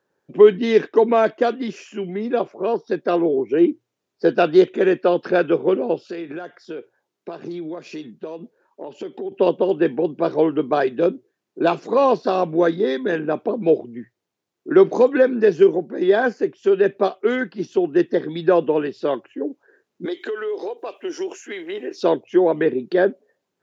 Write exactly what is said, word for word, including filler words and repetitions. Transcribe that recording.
On peut dire comme un caniche soumis, la France s'est allongée, c'est-à-dire qu'elle est en train de relancer l'axe Paris-Washington en se contentant des bonnes paroles de Biden. La France a aboyé, mais elle n'a pas mordu. Le problème des Européens, c'est que ce n'est pas eux qui sont déterminants dans les sanctions, mais que l'Europe a toujours suivi les sanctions américaines